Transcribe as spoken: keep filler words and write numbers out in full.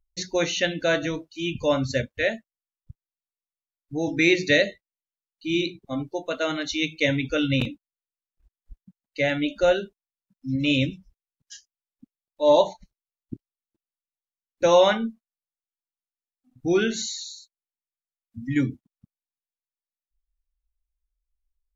इस क्वेश्चन का जो की कॉन्सेप्ट है वो बेस्ड है कि हमको पता होना चाहिए chemical name chemical name of Turnbull's blue।